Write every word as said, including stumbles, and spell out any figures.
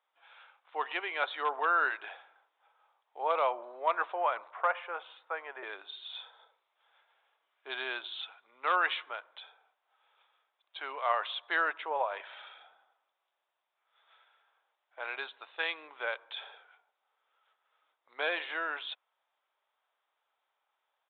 for giving us your word. What a wonderful and precious thing it is. It is nourishment to our spiritual life. And it is the thing that measures